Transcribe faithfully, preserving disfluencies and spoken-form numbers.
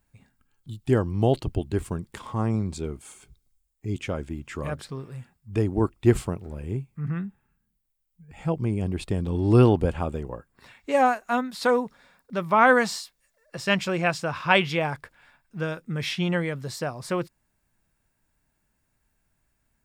There are multiple different kinds of H I V drugs. Absolutely. They work differently. Mm-hmm. Help me understand a little bit how they work. Yeah. Um. So the virus essentially has to hijack the machinery of the cell. So it's